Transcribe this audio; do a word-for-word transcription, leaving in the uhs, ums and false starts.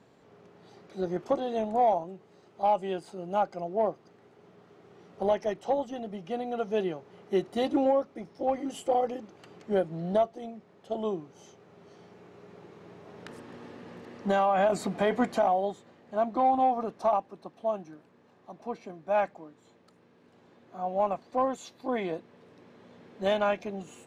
Because if you put it in wrong, obviously it's not going to work. But like I told you in the beginning of the video, it didn't work before you started, you have nothing to lose. Now I have some paper towels, and I'm going over the top with the plunger. I'm pushing backwards. I want to first free it, then I can